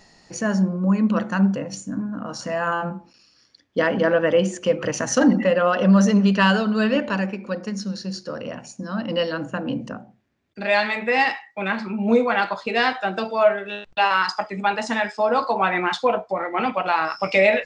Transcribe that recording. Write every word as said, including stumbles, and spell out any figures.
empresas muy importantes, ¿no? O sea, ya, ya lo veréis qué empresas son, pero hemos invitado nueve para que cuenten sus historias, ¿no? En el lanzamiento. Realmente una muy buena acogida, tanto por las participantes en el foro como además por, por, bueno, por, la, por querer